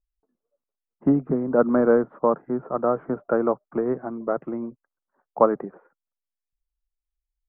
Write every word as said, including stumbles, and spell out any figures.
He gained admirers for his audacious style of play and battling qualities.